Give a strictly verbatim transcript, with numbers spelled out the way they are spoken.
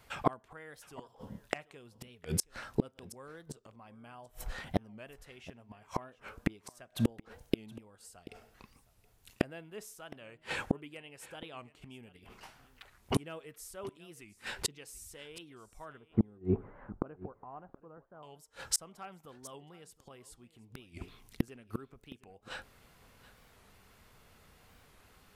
Our prayer still echoes David's. Let the words of my mouth and the meditation of my heart be acceptable in your sight. And then this Sunday, we're beginning a study on community. You know, it's so easy to just say you're a part of a community, but if we're honest with ourselves, sometimes the loneliest place we can be is in a group of people